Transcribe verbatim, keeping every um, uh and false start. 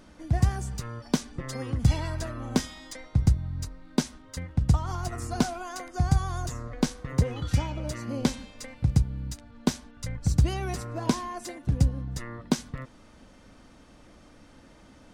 Between heaven and all that surrounds us, there are travelers here, spirits passing through.